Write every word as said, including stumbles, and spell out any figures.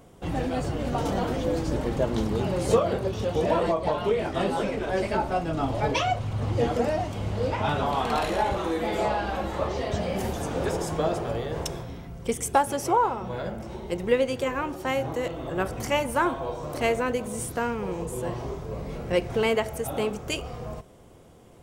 C'est terminé. Ça, pour moi, on va popper à cinquante de manche. Alors, qu'est-ce qui se passe, Marianne? Qu'est-ce qui se passe ce soir? Ouais. La W D quarante fête leurs treize ans. treize ans d'existence. Avec plein d'artistes invités.